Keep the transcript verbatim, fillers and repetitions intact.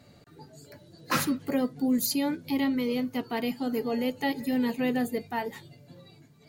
Su propulsión era mediante aparejo de goleta y unas ruedas de pala.